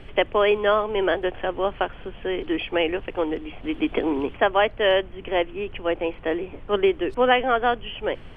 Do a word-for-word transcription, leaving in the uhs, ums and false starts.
C'était pas énormément de savoir faire sur ces deux chemins-là, fait qu'on a décidé de déterminer. Ça va être euh, du gravier qui va être installé pour les deux, pour la grandeur du chemin.